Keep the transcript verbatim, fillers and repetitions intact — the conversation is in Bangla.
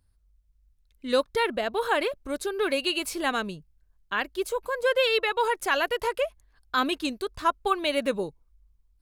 লোকটার ব্যবহারে প্রচণ্ড রেগে গেছিলাম আমি। আর কিছুক্ষণ যদি এই ব্যবহার চালাতে থাকে, আমি কিন্তু থাপ্পড় মেরে দেবো।